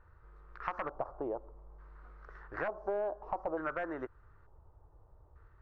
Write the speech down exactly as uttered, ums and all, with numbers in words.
حسب التخطيط غزة حسب المباني اللي